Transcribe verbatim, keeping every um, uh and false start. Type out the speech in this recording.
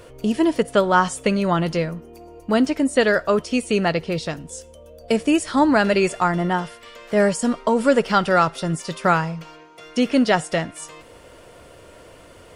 even if it's the last thing you want to do. When to consider O T C medications. If these home remedies aren't enough, there are some over-the-counter options to try. Decongestants.